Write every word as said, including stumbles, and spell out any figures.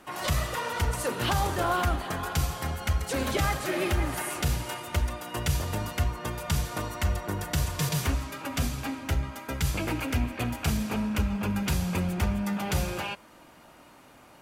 So hold on to your dreams.